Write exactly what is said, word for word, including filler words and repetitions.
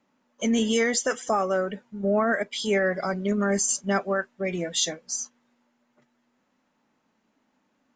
In the years that followed, Moore appeared on numerous network radio shows.